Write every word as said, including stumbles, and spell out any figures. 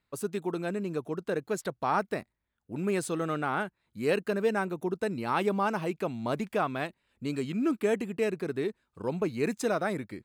வசதி குடுங்கன்னு நீங்க கொடுத்த ரிக்வெஸ்ட பார்த்தேன். உண்மைய சொல்லணும்னா, ஏற்கனவே நாங்க கொடுத்த நியாயமான ஹைக்க மதிக்காம நீங்க இன்னும் கேட்டுக்கிட்டே இருக்கறது ரொம்ப எரிச்சலா தான் இருக்கு.